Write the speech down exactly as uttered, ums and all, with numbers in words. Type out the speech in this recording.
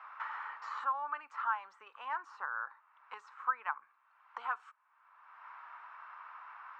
So many times the answer is freedom. They have